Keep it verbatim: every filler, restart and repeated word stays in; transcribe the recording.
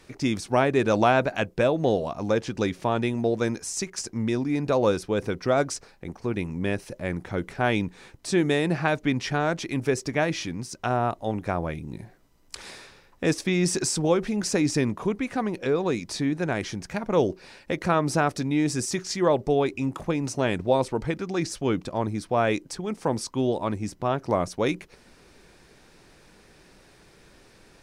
Detectives raided a lab at Belmore, allegedly finding more than six million dollars worth of drugs, including meth and cocaine. Two men have been charged. Investigations are ongoing. Esfi's swooping season could be coming early to the nation's capital. It comes after news a six-year-old boy in Queensland was repeatedly swooped on his way to and from school on his bike last week.